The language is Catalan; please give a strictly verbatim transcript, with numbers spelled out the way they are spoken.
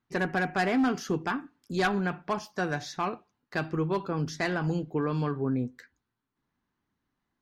Mentre preparem el sopar, hi ha una posta de sol que provoca un cel amb un color molt bonic.